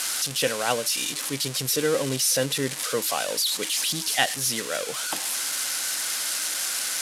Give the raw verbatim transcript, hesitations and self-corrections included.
Of generality, we can consider only centered profiles, which peak at zero.